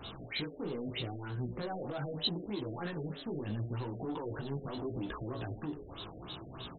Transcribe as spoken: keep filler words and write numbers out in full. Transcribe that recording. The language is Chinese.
十四年前啊，大家我不知道还记不记得，我在零四年的时候 ，Google 曾经小股比投了百度，